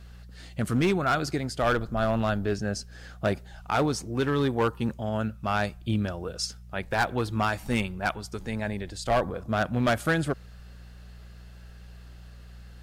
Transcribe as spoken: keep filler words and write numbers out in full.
And for me, when I was getting started with my online business, like I was literally working on my email list. Like that was my thing. That was the thing I needed to start with. My when my friends were